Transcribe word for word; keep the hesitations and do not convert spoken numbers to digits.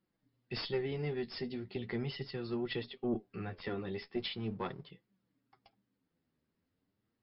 Після війни відсидів кілька місяців за участь у «націоналістичній банді».